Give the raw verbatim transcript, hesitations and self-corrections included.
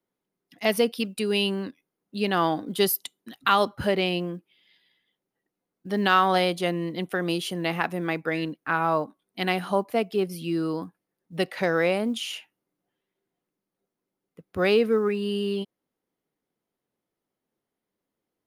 as I keep doing, you know, just outputting the knowledge and information that I have in my brain out. And I hope that gives you the courage, the bravery,